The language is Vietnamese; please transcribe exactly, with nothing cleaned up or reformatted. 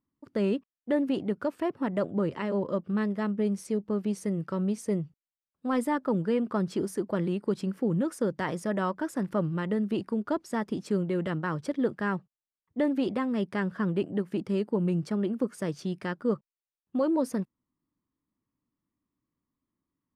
quốc tế, đơn vị được cấp phép hoạt động bởi Isle of Man Gambling Supervision Commission. Ngoài ra, cổng game còn chịu sự quản lý của chính phủ nước sở tại, do đó các sản phẩm mà đơn vị cung cấp ra thị trường đều đảm bảo chất lượng cao. Đơn vị đang ngày càng khẳng định được vị thế của mình trong lĩnh vực giải trí cá cược. Mỗi một sản